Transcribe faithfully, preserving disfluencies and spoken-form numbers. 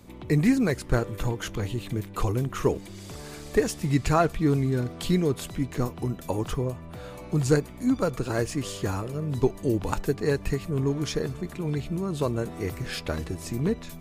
In diesem Experten-Talk spreche ich mit Colin Crow. Der ist Digitalpionier, Keynote-Speaker und Autor und seit über dreißig Jahren beobachtet er technologische Entwicklung nicht nur, sondern er gestaltet sie mit